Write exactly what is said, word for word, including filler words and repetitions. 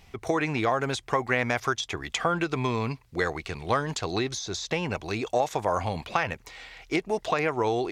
supporting the Artemis program efforts to return to the moon, where we can learn to live sustainably off of our home planet. It will play a role